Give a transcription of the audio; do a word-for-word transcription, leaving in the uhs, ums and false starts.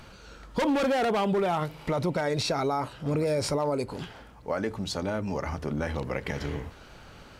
ko morgue yɛrɛ b'an bolo yan plateau kan inchallah morgue assalamu alaikum wa alaikum salam wa rahmatullahi wa barakatuh